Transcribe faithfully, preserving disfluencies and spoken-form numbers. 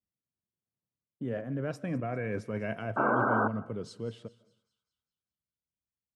Yeah, and the best thing about it is like I, I feel like if I want to put a switch,